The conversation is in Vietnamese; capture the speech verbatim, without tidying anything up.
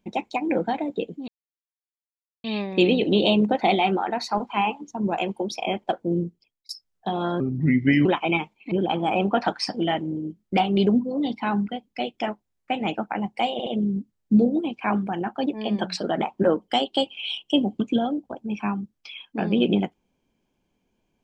chắc chắn được hết đó chị. Ừm. Thì ví dụ như em có thể là em ở đó sáu tháng, xong rồi em cũng sẽ tự uh, review lại nè, review lại là em có thật sự là đang đi đúng hướng hay không, cái cái cái, cái này có phải là cái em muốn hay không, và nó có giúp em thật sự là đạt được cái cái cái mục đích lớn của em hay không. Rồi ví dụ như là